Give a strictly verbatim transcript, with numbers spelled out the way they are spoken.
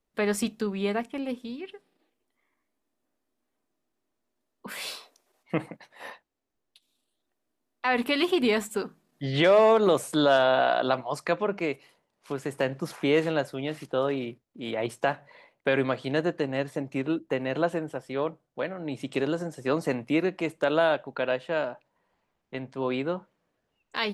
Pero si tuviera que elegir, uf, a ver, ¿qué elegirías tú? Yo los, la, la mosca porque pues está en tus pies, en las uñas y todo y, y ahí está. Pero imagínate tener, sentir, tener la sensación, bueno, ni siquiera es la sensación, sentir que está la cucaracha en tu oído. Ay,